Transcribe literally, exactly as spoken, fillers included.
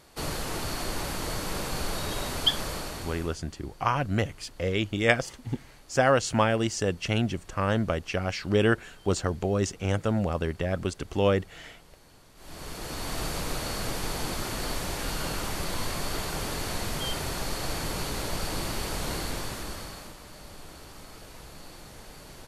What do you listen to? Odd mix, eh? He asked. Sarah Smiley said Change of Time by Josh Ritter was her boys' anthem while their dad was deployed.